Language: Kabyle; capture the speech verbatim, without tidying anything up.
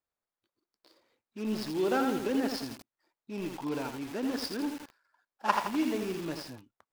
Imezwura iban-asen, ineggura iban-asen, aḥlil ay ilmasen.